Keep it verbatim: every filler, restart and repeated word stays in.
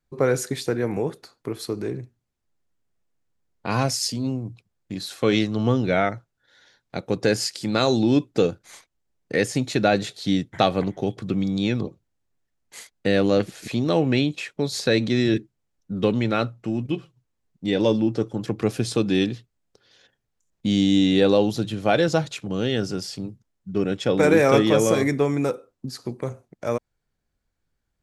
parece que estaria morto, o professor dele. Ah, sim, isso foi no mangá. Acontece que na luta, essa entidade que tava no corpo do menino, ela finalmente consegue dominar tudo e ela luta contra o professor dele. E ela usa de várias artimanhas, assim, durante a Pera aí, luta ela e ela. consegue dominar. Desculpa. Ela